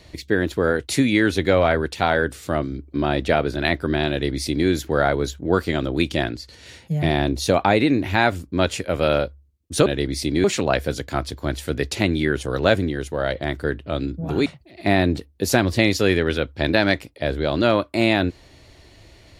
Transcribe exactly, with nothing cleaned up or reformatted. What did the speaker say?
experience where two years ago I retired from my job as an anchorman at A B C News, where I was working on the weekends. Yeah. And so I didn't have much of a so at A B C News social life as a consequence for the ten years or eleven years where I anchored on wow. the week. And simultaneously, there was a pandemic, as we all know, and